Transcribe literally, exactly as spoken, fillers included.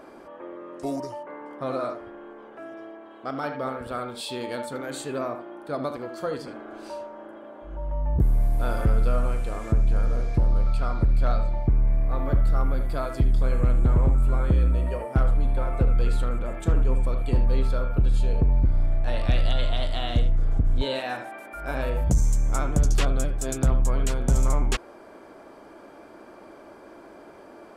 Buddha. Hold up. My mic monitor's on and shit. Gotta turn that shit off. Cause I'm about to go crazy. Uh, gonna, gonna, gonna, gonna, kamikaze. I'm a kamikaze play right now. I'm flying in your house. We got the bass turned up. Turn your fucking bass up for the shit. Ay, ay, ay, ay, ay. Yeah. Ay. I'm not done, then I'm